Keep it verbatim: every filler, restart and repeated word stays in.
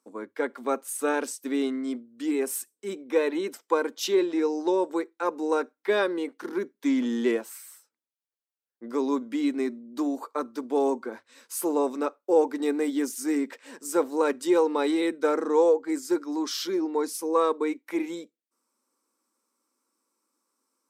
Вы как во царстве небес, и горит в парче лиловый облаками крытый лес. Глубинный дух от Бога, словно огненный язык, завладел моей дорогой, заглушил мой слабый крик.